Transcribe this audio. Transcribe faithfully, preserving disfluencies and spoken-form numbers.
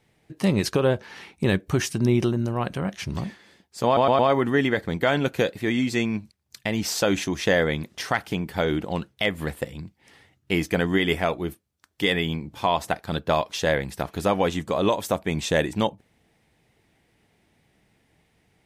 thing. It's got to, you know, push the needle in the right direction, right? So I, I would really recommend go and look at, if you're using any social sharing, tracking code on everything is going to really help with getting past that kind of dark sharing stuff, because otherwise you've got a lot of stuff being shared. It's not